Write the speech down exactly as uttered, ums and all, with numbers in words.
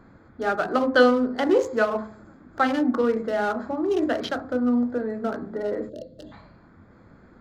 ya but long term at least your final goal is there ah for me it's like short term long term is not there it's like